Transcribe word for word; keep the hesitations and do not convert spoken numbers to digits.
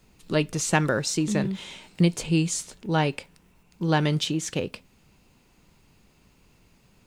like December season, mm-hmm. and it tastes like lemon cheesecake.